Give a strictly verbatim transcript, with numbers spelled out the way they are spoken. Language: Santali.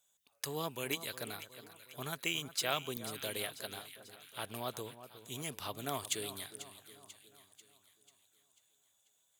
ᱛᱚᱣᱟ ᱵᱟᱹᱲᱤᱡ ᱟᱠᱟᱱᱟ, ᱚᱱᱟᱛᱮ ᱤᱧ ᱪᱟ ᱵᱟᱹᱧ ᱧᱩ ᱫᱟᱲᱮᱭᱟᱜ ᱠᱟᱱᱟ ᱟᱨ ᱱᱚᱣᱟ ᱫᱚ ᱤᱧᱮ ᱵᱷᱟᱵᱽᱱᱟ ᱦᱚᱪᱚᱭᱤᱧᱟ।